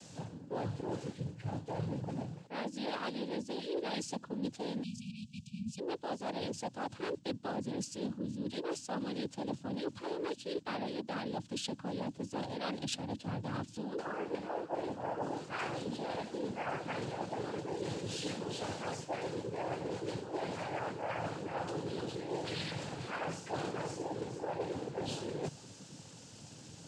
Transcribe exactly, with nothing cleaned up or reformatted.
هذه عملية يوثق متلمذين بتنظيم بازار ستتهم بازرسی حضوری و سامانه تلفنی پیامکی برای دریافت شکایات ظاهرا اشاره کرده افزود.